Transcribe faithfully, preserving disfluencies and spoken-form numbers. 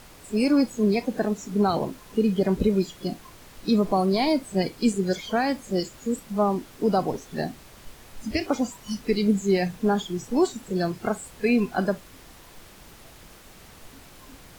ассоциируется некоторым сигналом, триггером привычки, и выполняется и завершается с чувством удовольствия. Теперь, пожалуйста, переведи нашим слушателям простым, адаптивным